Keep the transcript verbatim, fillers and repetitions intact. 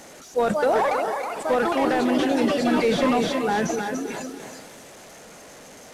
for the for two-dimensional implementation of class